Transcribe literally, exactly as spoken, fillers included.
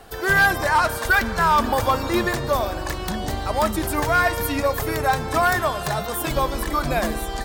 Experience the outstretched arm of a living God. I want you to rise to your feet and join us as we sing of His goodness.